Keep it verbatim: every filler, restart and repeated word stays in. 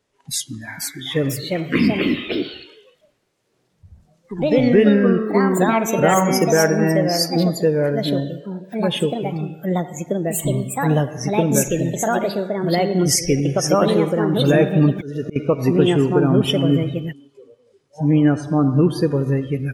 بسم الله bill Ram से बैठ जाएं, सुकून से बैठ जाएं, अल्लाह शुक्र अल्लाह का जिक्र बैठ के अल्लाह का जिक्र बैठ के सारे शुक्र हम मलाइक जिसके लिए सारे शुक्र हम मलाइक मुंतज़िर कब जिक्र शुरू करें, ज़मीन आसमान नूर से भर जाएगी।